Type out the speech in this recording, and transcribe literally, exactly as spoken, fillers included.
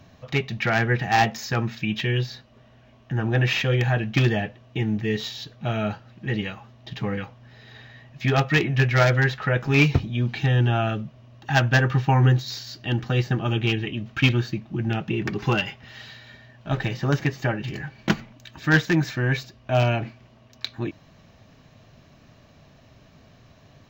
update the driver to add some features, and I'm going to show you how to do that in this uh, video tutorial. If you update the drivers correctly, you can uh, have better performance and play some other games that you previously would not be able to play. Okay, so let's get started here. First things first, uh, we